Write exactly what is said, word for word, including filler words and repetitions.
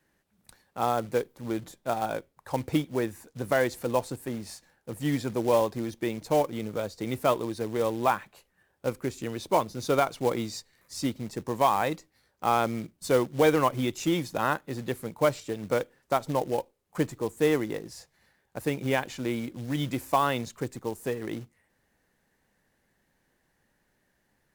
uh, that would uh, compete with the various philosophies of views of the world he was being taught at university, and he felt there was a real lack of Christian response, and so that's what he's seeking to provide. Um, so whether or not he achieves that is a different question, but that's not what critical theory is. I think he actually redefines critical theory